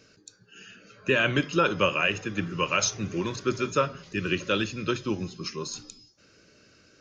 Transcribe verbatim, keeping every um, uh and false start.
Der Ermittler überreichte dem überraschten Wohnungsbesitzer den richterlichen Durchsuchungsbeschluss.